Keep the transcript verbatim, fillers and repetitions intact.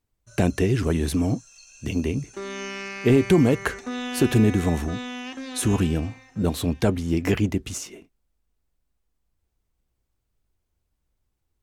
tintait joyeusement, ding ding, et Tomek se tenait devant vous, souriant dans son tablier gris d'épicier.